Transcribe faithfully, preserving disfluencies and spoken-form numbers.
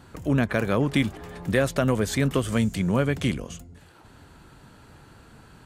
una carga útil de hasta novecientos veintinueve kilos.